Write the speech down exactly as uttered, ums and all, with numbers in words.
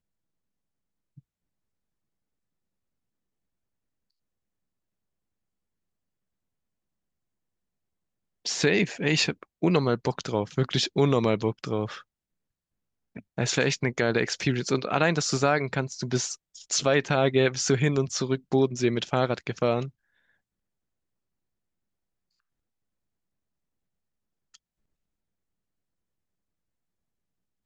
Safe, ey, ich hab unnormal Bock drauf, wirklich unnormal Bock drauf. Es wäre echt eine geile Experience. Und allein, dass du sagen kannst, du bist zwei Tage, bist du hin und zurück Bodensee mit Fahrrad gefahren.